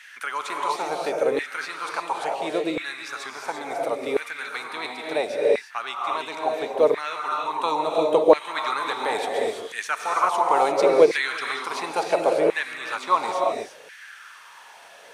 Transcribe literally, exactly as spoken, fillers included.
Entregó ciento sesenta y tres mil trescientos catorce giros de indemnizaciones administrativas en el veinte veintitrés a víctimas del conflicto armado por un monto de uno punto cuatro billones de pesos. Esa forma superó en cincuenta y ocho mil trescientas catorce indemnizaciones.